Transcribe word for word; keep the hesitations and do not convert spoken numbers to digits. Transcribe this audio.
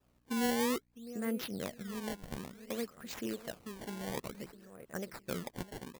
You mentioned it, and then I received it, and then it was ignored, unexplained.